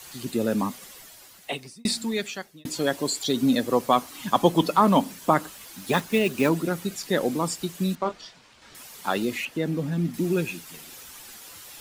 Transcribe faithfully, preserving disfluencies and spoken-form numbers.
dilemat. Existuje však něco jako střední Evropa? A pokud ano, pak jaké geografické oblasti k ní patří? A ještě mnohem důležitěji,